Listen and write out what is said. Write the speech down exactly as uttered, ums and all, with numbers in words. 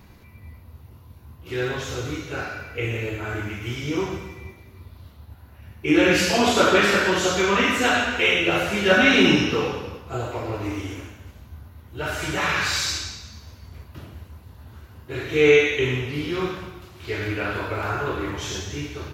che la nostra vita è nelle mani di Dio, e la risposta a questa consapevolezza è l'affidamento alla parola di Dio, l'affidarsi, perché è un Dio che ha guidato Abramo, l'abbiamo sentito,